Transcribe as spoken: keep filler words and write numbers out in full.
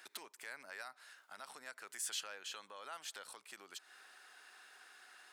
פטוט, כן? היה, אנחנו נהיה כרטיס אשראי הראשון בעולם, שאתה יכול כאילו...